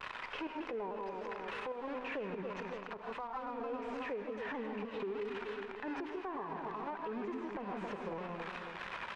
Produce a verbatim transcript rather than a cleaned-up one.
Kid gloves full trimmed of fine lace trimmed handkerchiefs and a fur are indispensable.